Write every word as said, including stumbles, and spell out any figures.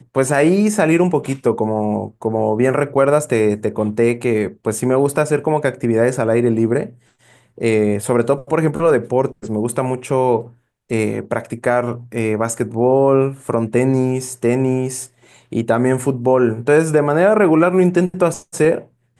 Pues ahí salir un poquito, como, como bien recuerdas, te, te conté que pues sí me gusta hacer como que actividades al aire libre, eh, sobre todo, por ejemplo, deportes. Me gusta mucho eh, practicar eh, básquetbol, frontenis, tenis y también fútbol. Entonces, de manera regular lo intento hacer,